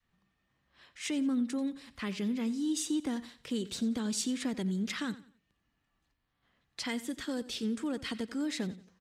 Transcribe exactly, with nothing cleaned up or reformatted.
睡梦中，他仍然依稀的可以听到蟋蟀的鸣唱。柴斯特停住了他的歌声，